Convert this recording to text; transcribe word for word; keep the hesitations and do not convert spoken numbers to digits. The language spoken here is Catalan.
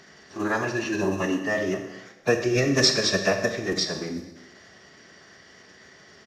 programes d'ajuda humanitària patien d'escassetat de finançament.